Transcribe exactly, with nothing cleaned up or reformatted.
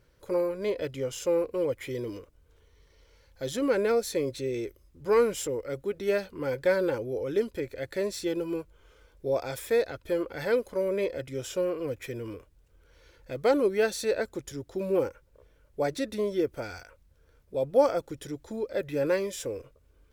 nkron ne aduɔson nwɔtwe no mu. Azumah Nelson gye bronso agudeɛ ma Ghana wɔ Olympic akansie no mu wɔ afe apem ahankron ne aduɔson nwɔtwe no mu. Ɛba no wiase akuturuku mu a, wagye din yie paa. Wabɔ akuturuku aduanan nson.